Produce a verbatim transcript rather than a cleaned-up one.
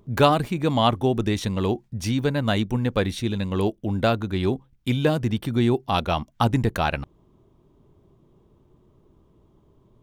ഗാർഹിക മാർഗ്ഗോപദേശങ്ങളോ ജീവന നൈപുണ്യ പരിശീലനങ്ങളോ ഉണ്ടാകുകയോ ഇല്ലാതിരിക്കുകയോ ആകാം അതിന്റെ കാരണം